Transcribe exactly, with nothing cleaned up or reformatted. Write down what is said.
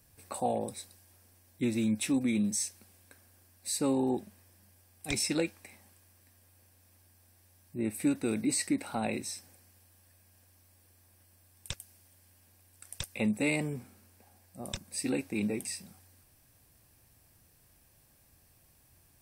cores using two bins. So I select the filter discretize, and then uh, select the index.